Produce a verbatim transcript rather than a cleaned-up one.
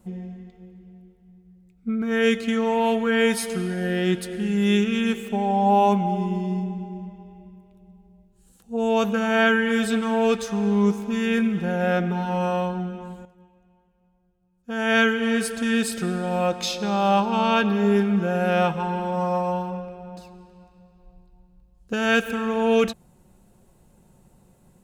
Make your way straight before me, for there is no truth in their mouth. There is destruction in their heart. Their throat